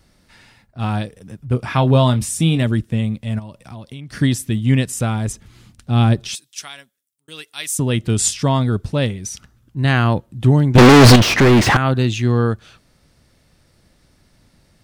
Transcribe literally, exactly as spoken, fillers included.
uh, the, how well I'm seeing everything, and I'll, I'll increase the unit size, uh, try to really isolate those stronger plays. Now, during the losing streaks, how does your